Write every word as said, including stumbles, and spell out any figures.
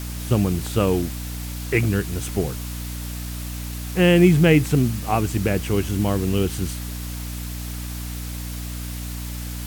someone so ignorant in the sport. And he's made some obviously bad choices. Marvin Lewis is